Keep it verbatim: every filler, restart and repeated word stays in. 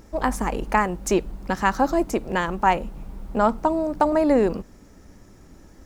ต้องอาศัยการจิบนะคะค่อยๆจิบน้ำไปเนาะต้องต้องไม่ลืม